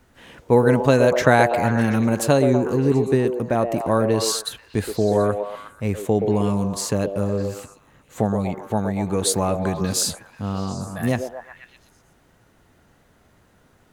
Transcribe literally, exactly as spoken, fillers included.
But we're going to play that track, and then I'm going to tell you a little bit about the artist before a full-blown set of former former Yugoslav goodness. Um, yeah.